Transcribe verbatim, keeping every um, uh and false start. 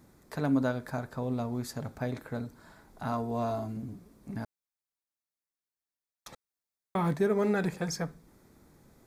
کله مو دغه کار کول هغوی سره پیل کړل او ډېره مننه لیکوال صاحب.